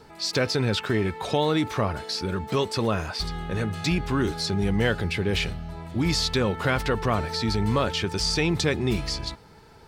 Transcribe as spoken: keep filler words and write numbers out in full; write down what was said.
Stetson has created quality products that are built to last and have deep roots in the American tradition. We still craft our products using much of the same techniques as